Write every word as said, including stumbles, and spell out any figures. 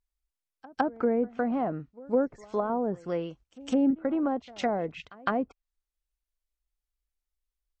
Upgrade for him. Works flawlessly. Came pretty much charged. I